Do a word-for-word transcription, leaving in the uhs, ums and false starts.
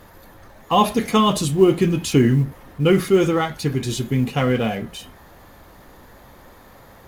After Carter's work in the tomb, no further activities have been carried out.